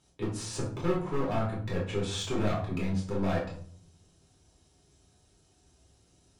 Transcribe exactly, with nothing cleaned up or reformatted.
Its sepulchral architecture stood out against the light.